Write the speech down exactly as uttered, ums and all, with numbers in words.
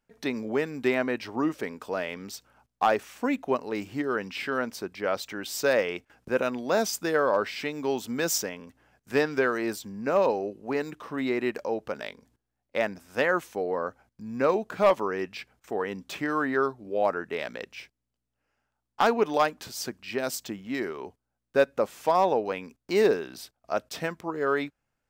Wind damage roofing claims, I frequently hear insurance adjusters say that unless there are shingles missing, then there is no wind-created opening, and therefore no coverage for interior water damage. I would like to suggest to you that the following is a temporary